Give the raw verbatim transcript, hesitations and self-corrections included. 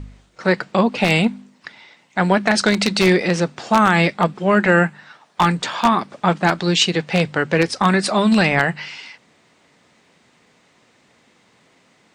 Click OK. And what that's going to do is apply a border on top of that blue sheet of paper, but it's on its own layer.